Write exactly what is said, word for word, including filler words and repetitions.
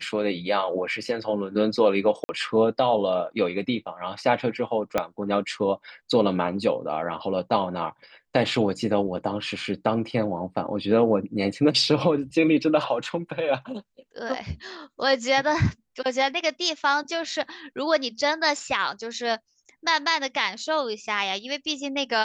说的一样，我是先从伦敦坐了一个火车到了有一个地方，然后下车之后转公交车，坐了蛮久的，然后了到那儿。但是我记得我当时是当天往返，我觉得我年轻的时候精力真的好充沛啊。对，我觉得，我觉得那个地方就是，如果你真的想就是慢慢的感受一下呀，因为毕竟那个